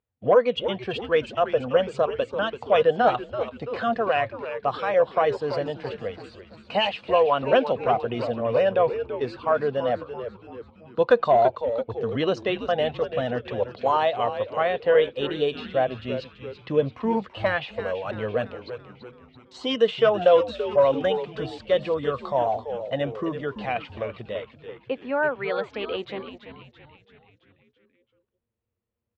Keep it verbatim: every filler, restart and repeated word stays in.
Mortgage interest rates up and rents up, but not quite enough to counteract the higher prices and interest rates. Cash flow on rental properties in Orlando is harder than ever. Book a call with the Real Estate Financial Planner to apply our proprietary eighty-eight strategies to improve cash flow on your rentals. See the show notes for a link to schedule your call and improve your cash flow today. If you're a real estate agent,